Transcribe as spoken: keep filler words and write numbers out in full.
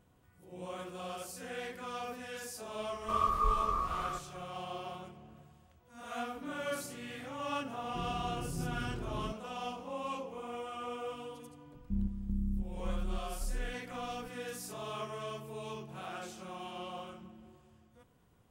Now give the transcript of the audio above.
For the sake of his sorrowful passion, have mercy on us and on the whole world. For the sake of his sorrowful passion,